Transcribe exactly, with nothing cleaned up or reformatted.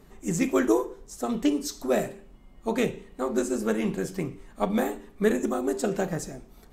Is equal to something square. Okay, now this is very interesting. अब मैं मेरे दिमाग में चलता कैसे है,